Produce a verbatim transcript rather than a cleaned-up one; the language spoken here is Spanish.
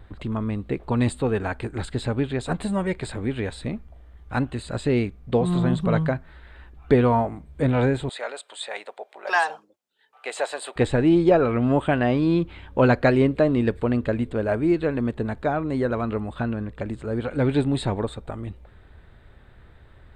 últimamente con esto de la que, las quesabirrias. Antes no había quesabirrias, ¿eh? Antes, hace dos, tres uh-huh. años para acá. Pero en las redes sociales pues se ha ido popularizando. Claro. Que se hacen su quesadilla, la remojan ahí, o la calientan y le ponen caldito de la birria, le meten la carne y ya la van remojando en el caldito de la birria. La birria es muy sabrosa también.